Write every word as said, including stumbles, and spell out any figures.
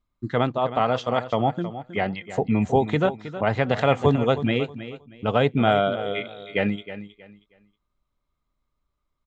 كمان تقطع عليها شرايح طماطم يعني فوق من فوق كده، وبعد كده تدخلها الفرن لغايه ما ايه، لغايه ما يعني